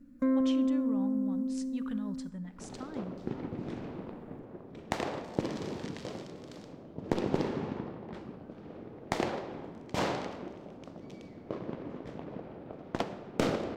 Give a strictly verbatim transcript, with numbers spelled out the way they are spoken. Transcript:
What you do wrong once, you can alter the next time.